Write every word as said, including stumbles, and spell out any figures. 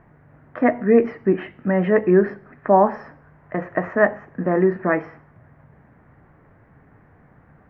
Cap rates, which measure yields, falls as asset values rise.